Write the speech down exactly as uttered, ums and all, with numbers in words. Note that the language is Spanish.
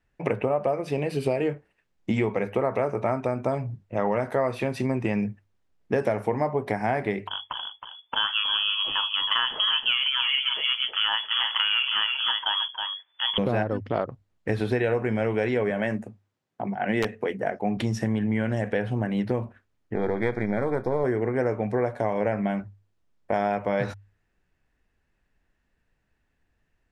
presto la plata si es necesario. Y yo presto la plata, tan, tan, tan. Y hago la excavación, ¿sí me entiendes? De tal forma, pues que, ajá, que entonces Claro, claro. eso sería lo primero que haría, obviamente. A mano y después ya con quince mil millones de pesos, manito. Yo creo que primero que todo, yo creo que le compro la excavadora al man. Para ver